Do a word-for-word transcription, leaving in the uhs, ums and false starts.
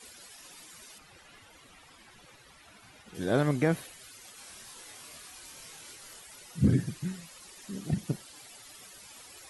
القلم الجاف.